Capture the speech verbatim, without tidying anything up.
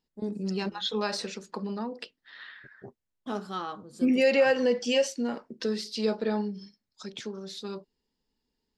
Мгм. Я нажилась уже в коммуналке. Ага, Мне задыхалась. реально тесно, то есть я прям хочу уже свое